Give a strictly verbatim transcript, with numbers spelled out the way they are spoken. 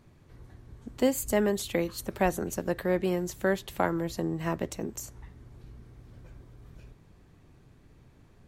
This demonstrates the presence of the Caribbean's first farmers and inhabitants.